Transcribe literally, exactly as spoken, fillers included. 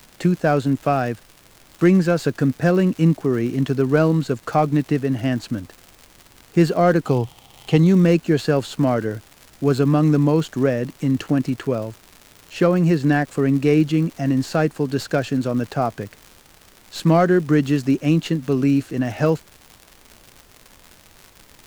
two thousand five, brings us a compelling inquiry into the realms of cognitive enhancement. His article, Can You Make Yourself Smarter?, was among the most read in twenty twelve, showing his knack for engaging and insightful discussions on the topic. Smarter bridges the ancient belief in a health